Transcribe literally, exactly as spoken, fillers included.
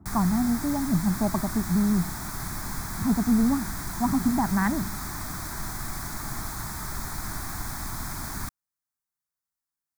ก่อนหน้านี้ก็ยังเห็นทำตัวปกติดีใครจะไปรู้ว่าว่าเขาคิดแบบนั้น